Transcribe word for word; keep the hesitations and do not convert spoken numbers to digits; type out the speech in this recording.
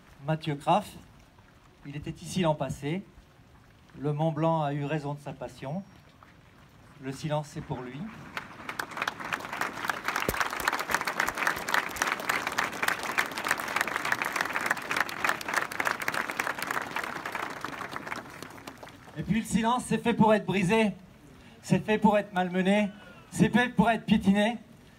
Mathieu Craff, il était ici l'an passé. Le Mont Blanc a eu raison de sa passion. Le silence, c'est pour lui. Et puis le silence, c'est fait pour être brisé, c'est fait pour être malmené, c'est fait pour être piétiné.